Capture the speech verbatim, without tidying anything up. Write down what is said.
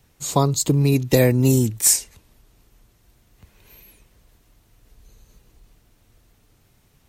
funds to meet their needs.